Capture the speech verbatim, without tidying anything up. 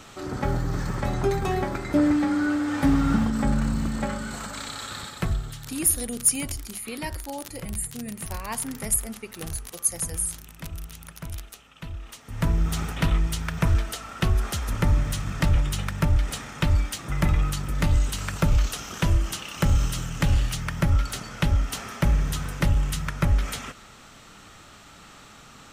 Dies reduziert die Fehlerquote in frühen Phasen des Entwicklungsprozesses.